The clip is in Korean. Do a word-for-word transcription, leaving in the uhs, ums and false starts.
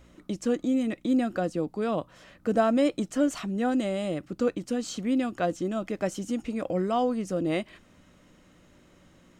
이천이 년까지였고요. 그 다음에 이천삼 년에부터 이천십이 년까지는 그러니까 시진핑이 올라오기 전에